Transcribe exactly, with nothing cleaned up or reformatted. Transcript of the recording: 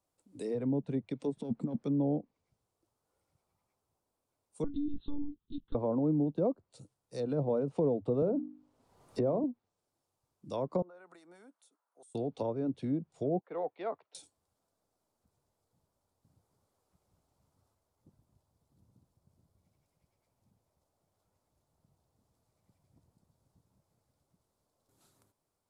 Dere må trykke på stoppknappen nå. For de som ikke har noe imot jakt, eller har et forhold til det, ja, da kan dere bli med ut, og så tar vi en tur på kråkejakt.